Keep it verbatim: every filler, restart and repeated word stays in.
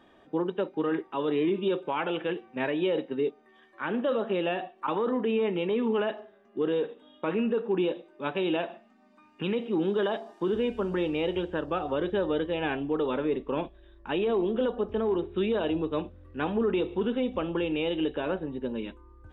கொடுத்த குரல், அவர் எழுதிய பாடல்கள் நிறைய இருக்குது. அந்த வகையில அவருடைய நினைவுகளை ஒரு பகிர்ந்தக்கூடிய வகையில இன்னைக்கு உங்களை புதுகை பண்புடைய நேயர்கள் சார்பா வருக வருக என அன்போடு வரவேற்கிறோம். ஐயா, உங்களை பத்தின ஒரு சுய அறிமுகம் நம்மளுடைய புதுகை பண்புடைய நேயர்களுக்காக செஞ்சுக்கோங்க ஐயா.